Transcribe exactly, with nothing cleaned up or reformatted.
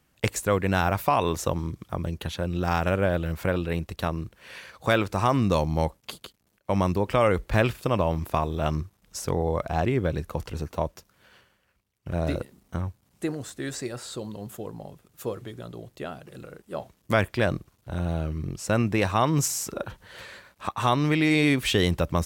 extraordinära fall som ja, men kanske en lärare eller en förälder inte kan själv ta hand om, och om man då klarar upp hälften av de fallen så är det ju väldigt gott resultat. Det, ja. det måste ju ses som någon form av förebyggande åtgärd. Eller, ja. Verkligen. Um, sen det hans... Han vill ju i och för sig inte att man